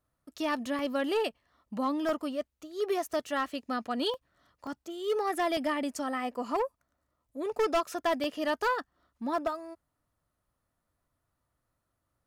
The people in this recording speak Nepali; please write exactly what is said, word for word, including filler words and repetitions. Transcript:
क्याब ड्राइभरले बङ्गलोरको यति व्यस्त ट्राफिकमा पनि कति मजाले गाडी चलाएको हौ! उनको दक्षता देखेर त म दङ्ग